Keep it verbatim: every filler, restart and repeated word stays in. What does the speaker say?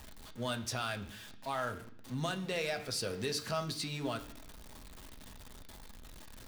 one time. Our Monday episode, this comes to you on